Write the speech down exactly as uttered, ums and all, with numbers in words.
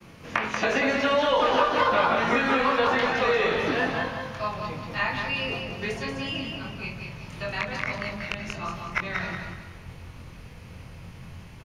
잘생겼죠? 우리 잘생겼지? Actually, recently, the members call him Prince of Miracle.